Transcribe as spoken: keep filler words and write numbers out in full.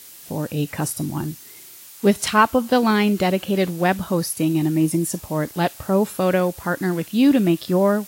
for a custom one. With top-of-the-line dedicated web hosting and amazing support, let ProPhoto partner with you to make your